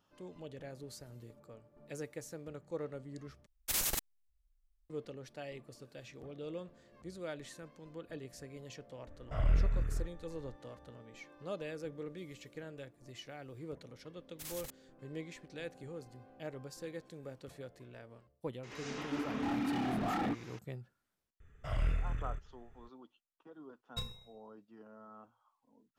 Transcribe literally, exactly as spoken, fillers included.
magyarázó szándékkal. Ezekkel szemben a koronavírus hivatalos tájékoztatási oldalon vizuális szempontból elég szegényes a tartalom. Sokak szerint az adattartalom is. Na de ezekből a mégiscsak rendelkezésre álló hivatalos adatokból, hogy mégis mit lehet kihozni? Erről beszélgettünk Bátorfi Attilával. Hogyan kerültünk átlátszóként? Átlátszóhoz úgy kerültem, hogy uh,